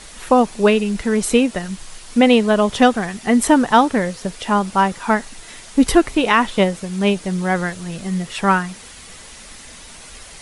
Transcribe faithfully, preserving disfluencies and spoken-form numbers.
folk waiting to receive them, many little children, and some elders of childlike heart, who took the ashes and laid them reverently in the shrine.